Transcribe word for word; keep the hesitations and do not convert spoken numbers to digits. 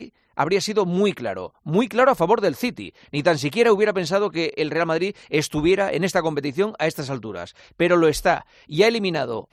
habría sido muy claro, muy claro a favor del City. Ni tan siquiera hubiera pensado que el Real Madrid estuviera en esta competición a estas alturas. Pero lo está y ha eliminado